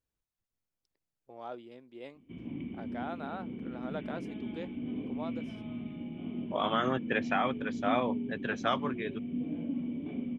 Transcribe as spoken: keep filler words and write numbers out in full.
Oh, ah, bien, bien. Acá nada, relajado en la casa. ¿Y tú qué? ¿Cómo andas? O a mano estresado, estresado, estresado porque tú